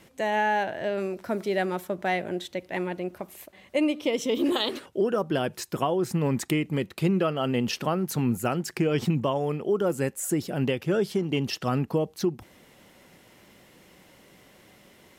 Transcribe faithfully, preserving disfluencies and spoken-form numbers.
Da ähm, kommt jeder mal vorbei und steckt einmal den Kopf in die Kirche hinein. Oder bleibt draußen und geht mit Kindern an den Strand zum Sandkirchen bauen oder setzt sich an der Kirche in den Strandkorb zu